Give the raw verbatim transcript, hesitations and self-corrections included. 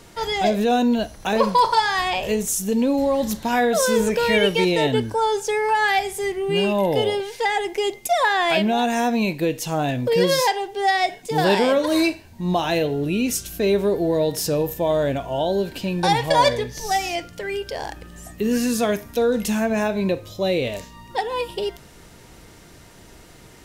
I've done. I've, Why? It's the New World's Pirates of the Caribbean. I was going to get them to close their eyes, and we no. could have had a good time. I'm not having a good time. We had a bad time. Literally, my least favorite world so far in all of Kingdom I've Hearts. I've had to play it three times. This is our third time having to play it. And I hate